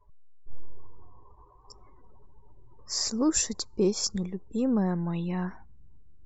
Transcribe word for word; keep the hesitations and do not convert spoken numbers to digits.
слушать песню любимая моя